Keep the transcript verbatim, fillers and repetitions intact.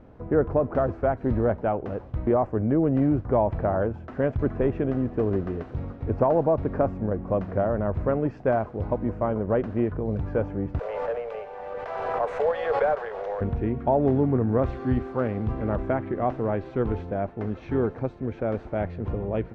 Here at Club Cars Factory Direct Outlet, we offer new and used golf cars, transportation, and utility vehicles. It's all about the customer at Club Car, and our friendly staff will help you find the right vehicle and accessories to meet any need. Our four-year battery warranty, all aluminum rust-free frame, and our factory-authorized service staff will ensure customer satisfaction for the life